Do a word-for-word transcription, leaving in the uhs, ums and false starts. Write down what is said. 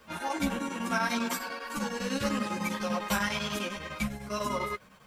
คนใหม่คืนต่อไปก็